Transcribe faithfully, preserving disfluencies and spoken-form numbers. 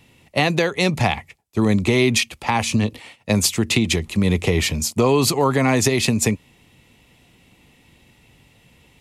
and their impact through engaged, passionate, and strategic communications. Those organizations include